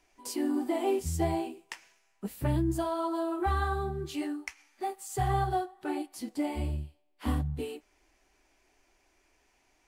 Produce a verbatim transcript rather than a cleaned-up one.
Do they say, with friends all around you, let's celebrate today. Happy